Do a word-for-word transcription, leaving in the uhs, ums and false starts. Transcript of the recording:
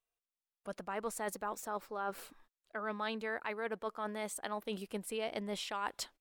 what the Bible says about self-love. A reminder, I wrote a book on this. I don't think you can see it in this shot,